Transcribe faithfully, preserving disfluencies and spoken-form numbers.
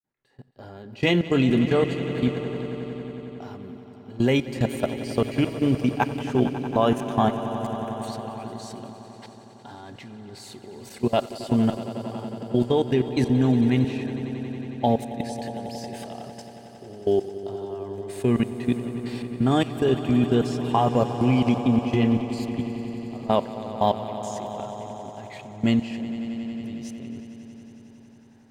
Uh, generally, the majority of people um, later felt, so during the actual lifetime of Prophet, uh, during this, throughout the Sunnah, although there is no mention of this term Sifat or uh, referring to them, neither do the Sahaba really in general speak about Allah Sifat, actually mention